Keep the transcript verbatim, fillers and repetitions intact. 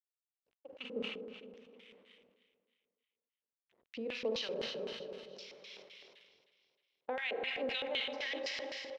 Beautiful children. All right, go ahead.